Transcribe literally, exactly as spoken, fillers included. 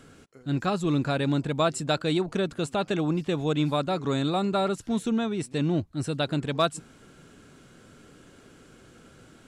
În cazul în care mă întrebați dacă eu cred că Statele Unite vor invada Groenlanda, răspunsul meu este nu. Însă dacă întrebați